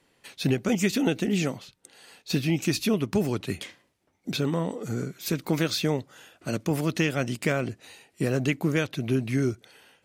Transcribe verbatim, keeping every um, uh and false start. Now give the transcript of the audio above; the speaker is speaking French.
Ce n'est pas une question d'intelligence, c'est une question de pauvreté. Seulement, euh, cette conversion à la pauvreté radicale et à la découverte de Dieu